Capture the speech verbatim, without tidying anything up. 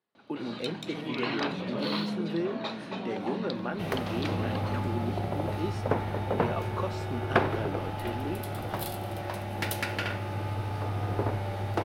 Und nun endlich wieder die Tür schließen will, der junge Mann hingegen ein Katholik ist, der auf Kosten anderer Leute lebt.